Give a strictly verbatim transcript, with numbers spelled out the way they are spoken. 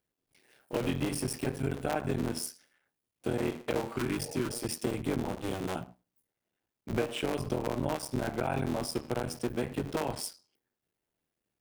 O didysis ketvirtadienis tai Eucharistijos įsteigimo diena. Bet šios dovanos negalima suprasti be kitos.